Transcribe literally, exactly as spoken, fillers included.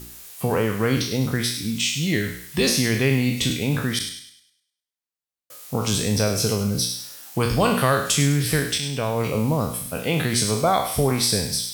for a rate increase each year. This year, they need to increase, which is inside the city limits, with one cart to thirteen dollars a month, an increase of about forty cents.